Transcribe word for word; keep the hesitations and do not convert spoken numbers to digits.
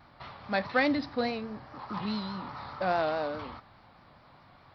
My friend is playing Wii, uh...